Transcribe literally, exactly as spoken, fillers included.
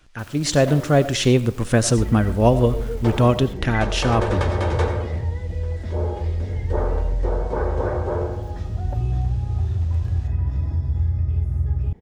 "At least I don't try to shave the professor with my revolver," retorted Tad sharply.